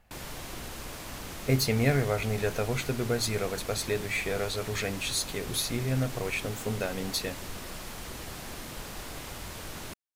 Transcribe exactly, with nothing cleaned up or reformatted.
Эти меры важны для того, чтобы базировать последующие разоруженческие усилия на прочном фундаменте.